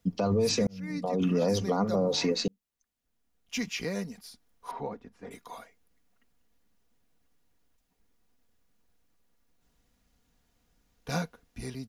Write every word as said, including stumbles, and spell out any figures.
y tal vez en habilidades blandas y así. Чеченец ходит за рекой. Так пели